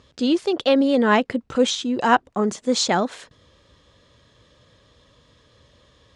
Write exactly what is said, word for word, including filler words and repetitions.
Do you think Emmy and I could push you up onto the shelf?